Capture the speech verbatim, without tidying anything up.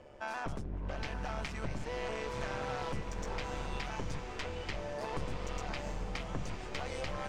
When you dance, you ain't safe now.